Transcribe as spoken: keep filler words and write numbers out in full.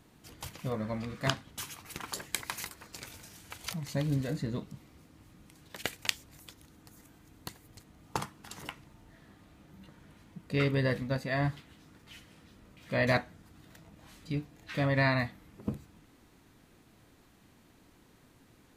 Rồi là còn một cái cáp. Sách hướng dẫn sử dụng. Ok, bây giờ chúng ta sẽ cài đặt chiếc camera này.